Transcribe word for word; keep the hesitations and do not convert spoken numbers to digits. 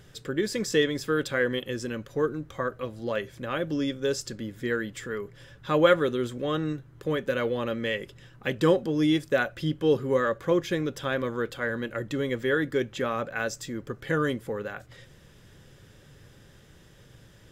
Producing savings for retirement is an important part of life. Now, I believe this to be very true. However, there's one point that I want to make. I don't believe that people who are approaching the time of retirement are doing a very good job as to preparing for that.